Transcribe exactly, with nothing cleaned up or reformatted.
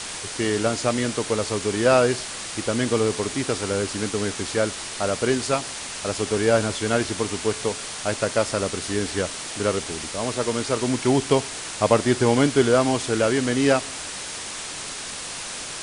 este lanzamiento con las autoridades y también con los deportistas. El agradecimiento muy especial a la prensa, a las autoridades nacionales y por supuesto a esta casa, a la Presidencia de la República. Vamos a comenzar con mucho gusto a partir de este momento y le damos la bienvenida